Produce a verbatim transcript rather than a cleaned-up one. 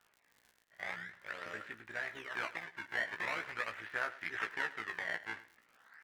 Een beetje bedreigend. Ja, het is een bedreigende associatie. Ik ga klopt inderdaad.